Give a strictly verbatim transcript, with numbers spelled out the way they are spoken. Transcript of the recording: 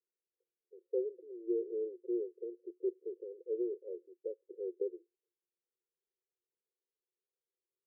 A seventeen-year-old girl comes to put Susan away as he pets her buddy.